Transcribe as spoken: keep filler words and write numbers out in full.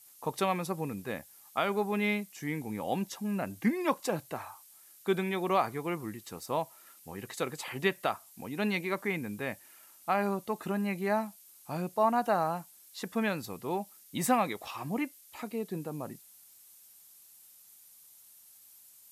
걱정하면서 보는데 알고 보니 주인공이 엄청난 능력자였다. 그 능력으로 악역을 물리쳐서 뭐 이렇게 저렇게 잘 됐다. 뭐 이런 얘기가 꽤 있는데 아유 또 그런 얘기야? 아유 뻔하다 싶으면서도 이상하게 과몰입하게 된단 말이죠.